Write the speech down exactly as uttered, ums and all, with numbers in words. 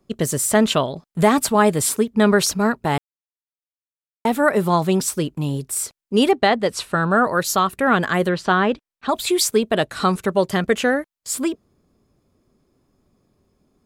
Sleep is essential. That's why the Sleep Number Smart Bed. Ever-evolving sleep needs. Need a bed that's firmer or softer on either side? Helps you sleep at a comfortable temperature? Sleep